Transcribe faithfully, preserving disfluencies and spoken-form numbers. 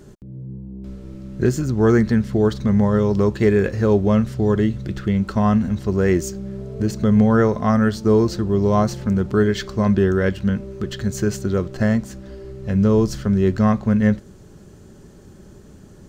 This is Worthington Force Memorial located at Hill one forty between Caen and Falaise. This memorial honors those who were lost from the British Columbia Regiment, which consisted of tanks, and those from the Algonquin Infantry.